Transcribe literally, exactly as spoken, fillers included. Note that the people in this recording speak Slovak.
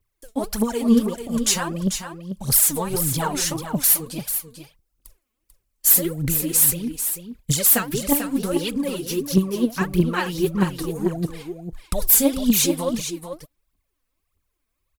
otvorenými očami o svojom ďalšom osude. Sľúbili si, že sa vydajú do jednej dediny, aby mali jedna druhú po celý život.